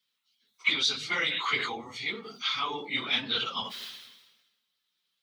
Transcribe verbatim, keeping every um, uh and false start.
Give us a very quick overview how you ended up